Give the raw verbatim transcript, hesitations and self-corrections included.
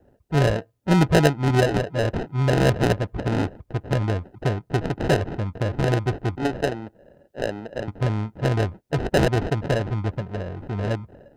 the independent media that, that may have to kind of to, to success and to kind of distribution and, and can kind of establish themselves in different ways, you know.